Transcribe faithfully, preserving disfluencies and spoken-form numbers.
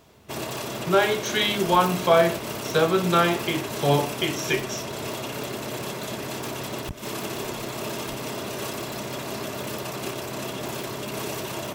nine three one five seven nine eight four eight six.